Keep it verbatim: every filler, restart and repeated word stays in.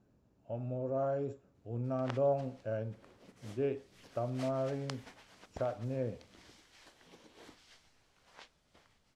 Omurice Unadon and Date Tamarind Chutney